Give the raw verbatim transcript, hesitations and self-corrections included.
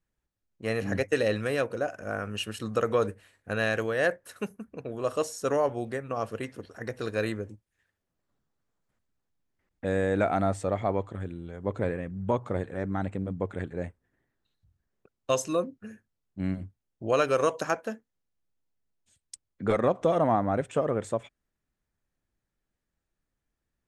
يعني مم. الحاجات العلميه وكده لا، آه، مش مش للدرجه دي. انا روايات وبالاخص رعب وجن وعفاريت والحاجات الغريبه دي. أه لا، انا الصراحه بكره ال... بكره القرايه، بكره القرايه بمعنى كلمه بكره القرايه. اصلا امم. ولا جربت حتى؟ جربت اقرا، ما ما عرفتش اقرا غير صفحه.